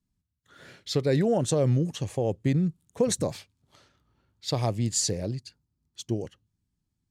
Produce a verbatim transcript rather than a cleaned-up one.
Så da jorden så er motor for at binde kulstof, så har vi et særligt stort